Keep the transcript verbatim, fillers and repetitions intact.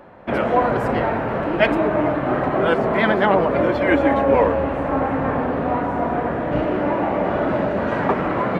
Explorer Escape. Ex uh, damn it, now I want it. This here's the Explorer.